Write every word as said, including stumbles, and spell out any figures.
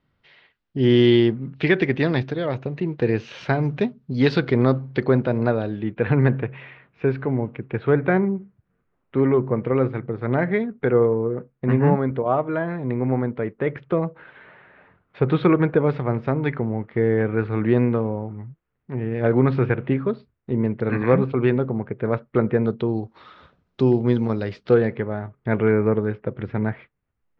Y fíjate que tiene una historia bastante interesante y eso que no te cuentan nada, literalmente. O sea, es como que te sueltan, tú lo controlas al personaje, pero en ningún Ujú. momento habla, en ningún momento hay texto. O sea, tú solamente vas avanzando y como que resolviendo eh, algunos acertijos y mientras los vas Ujú. resolviendo como que te vas planteando tú, tú mismo la historia que va alrededor de este personaje.